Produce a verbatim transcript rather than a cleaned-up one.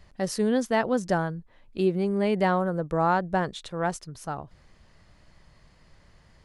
As soon as that was done, Evening lay down on the broad bench to rest himself.